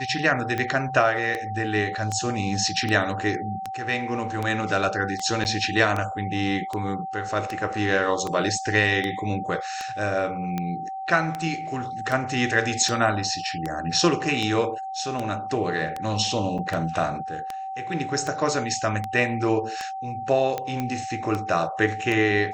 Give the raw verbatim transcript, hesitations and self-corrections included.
siciliano deve cantare delle canzoni in siciliano che, che vengono più o meno dalla tradizione siciliana, quindi come per farti capire Roso Balestreri, comunque ehm, canti, cul- canti tradizionali siciliani, solo che io sono un attore, non sono un cantante. E quindi questa cosa mi sta mettendo un po' in difficoltà perché